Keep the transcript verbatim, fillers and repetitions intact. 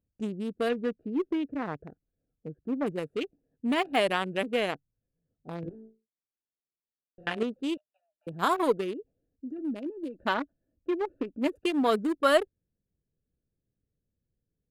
T V پر جو چیز دیکھ رہا تھا اس کی وجہ سے میں حیران رہ گیا اور حیرانی کی انتہا ہو گئی جب میں نے دیکھا کہ وہ فٹنس کے موضوع پر